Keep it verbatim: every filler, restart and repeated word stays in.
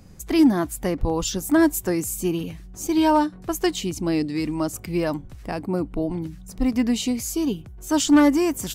с тринадцатой по шестнадцатую серии сериала «Постучись в мою дверь в Москве». Как мы помним с предыдущих серий, Саша надеется,